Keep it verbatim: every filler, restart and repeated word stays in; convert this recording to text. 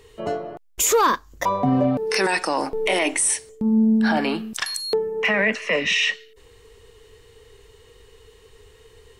Truck. Caracal. Eggs. Honey. Parrotfish.